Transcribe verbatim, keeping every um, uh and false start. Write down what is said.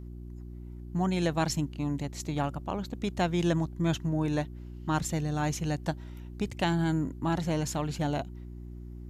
monille varsinkin tietysti jalkapallosta pitäville, mutta myös muille marseillelaisille, että pitkäänhän Marseillessa oli siellä